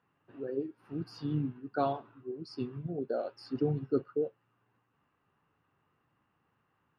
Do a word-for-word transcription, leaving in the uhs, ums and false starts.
为辐鳍鱼纲鲈形目的其中一个科。